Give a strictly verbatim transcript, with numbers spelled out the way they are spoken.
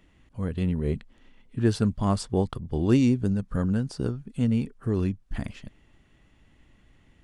or at any rate, it is impossible to believe in the permanence of any early passion.